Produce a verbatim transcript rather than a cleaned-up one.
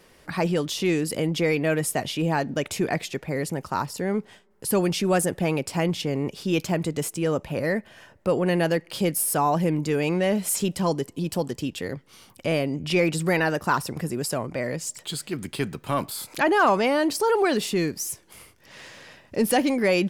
high-heeled shoes, and Jerry noticed that she had like two extra pairs in the classroom. So when she wasn't paying attention, he attempted to steal a pair. But when another kid saw him doing this, he told the, he told the teacher. And Jerry just ran out of the classroom because he was so embarrassed. Just give the kid the pumps. I know, man. Just let him wear the shoes. In second grade,